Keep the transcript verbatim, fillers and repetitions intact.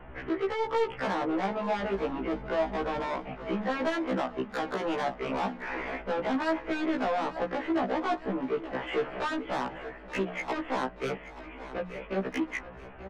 辻堂小駅から南に歩いてにじゅっぷんほどの人材団地の一角になっています。お邪魔しているのは今年のごがつにできた出版社ピチコ社です。えっとピチ